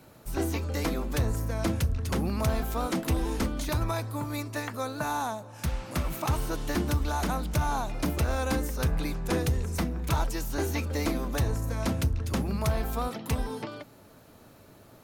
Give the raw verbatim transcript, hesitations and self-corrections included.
Să zic te iubesc, dar tu m-ai făcut cel mai cuvinte golar. Mă fac să te duc la altar fără să clipez. Îmi place să zic te iubesc, dar tu m-ai făcut